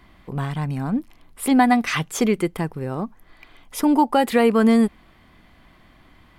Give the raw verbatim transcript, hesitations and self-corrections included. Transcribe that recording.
말하면 쓸만한 가치를 뜻하고요. 송곳과 드라이버는